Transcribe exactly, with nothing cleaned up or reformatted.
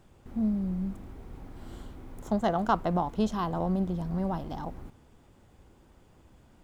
อืมสงสัยต้องกลับไปบอกพี่ชายแล้วว่าไม่เลี้ยงไม่ไหวแล้ว